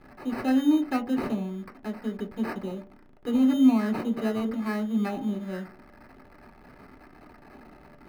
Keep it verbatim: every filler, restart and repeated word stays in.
She suddenly felt ashamed of her duplicity, but even more she dreaded how he might meet her.